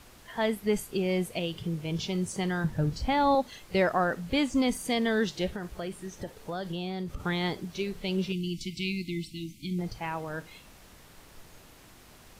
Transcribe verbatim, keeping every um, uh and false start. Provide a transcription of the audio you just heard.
Because this is a convention center hotel, there are business centers, different places to plug in, print, do things you need to do. There's those in the tower.